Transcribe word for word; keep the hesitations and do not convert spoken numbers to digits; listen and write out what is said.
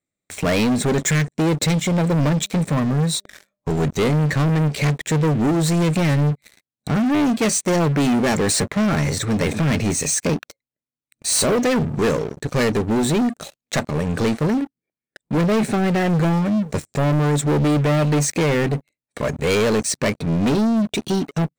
Flames would attract the attention of the Munchkin farmers, who would then come and capture the Woozy again. I guess they'll be rather surprised when they find he's escaped." "So they will," declared the Woozy, chuckling gleefully. "When they find I'm gone, the farmers will be badly scared, for they'll expect me to eat up